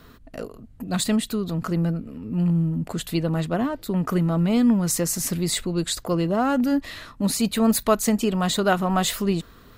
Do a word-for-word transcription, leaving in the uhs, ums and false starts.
Nós temos tudo, um clima, um custo de vida mais barato, um clima ameno, um acesso a serviços públicos de qualidade, um sítio onde se pode sentir mais saudável, mais feliz.